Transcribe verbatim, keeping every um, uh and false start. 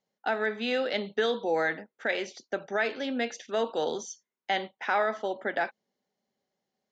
A review in "Billboard" praised the "brightly mixed vocals" and "powerful production".